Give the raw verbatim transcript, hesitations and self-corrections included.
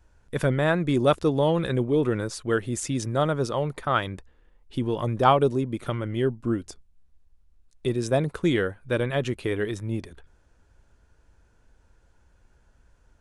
If a man be left alone in a wilderness where he sees none of his own kind, he will undoubtedly become a mere brute. It is then clear that an educator is needed.